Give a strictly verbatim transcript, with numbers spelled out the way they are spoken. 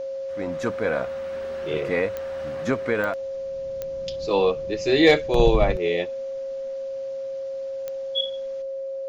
Queen Jupiter. Yeah. Okay, Jupiter. So this is a U F O right here.